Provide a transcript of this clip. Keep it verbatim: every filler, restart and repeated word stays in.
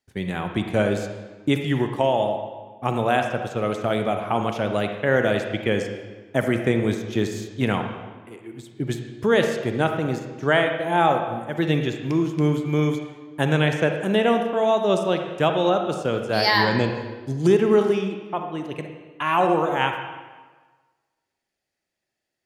with me now, because if you recall, on the last episode, I was talking about how much I like Paradise because everything was just, you know, it was it was brisk and nothing is dragged out and everything just moves, moves, moves. And then I said, and they don't throw all those like double episodes at yeah. you. And then literally probably like an hour after